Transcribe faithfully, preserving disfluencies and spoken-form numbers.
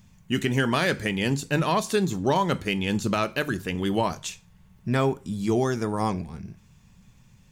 You can hear my opinions and Austin's wrong opinions about everything we watch. No, you're the wrong one.